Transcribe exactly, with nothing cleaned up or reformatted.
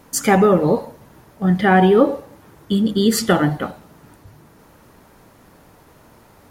Scarborough, Ontario in East Toronto.